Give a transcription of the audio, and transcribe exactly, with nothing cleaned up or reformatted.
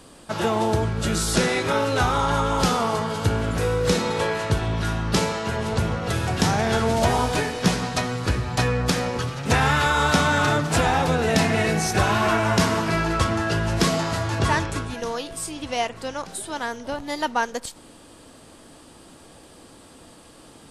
Don't you sing along. I am walking, now I'm traveling in style. Tanti di noi si divertono suonando nella banda cittadina.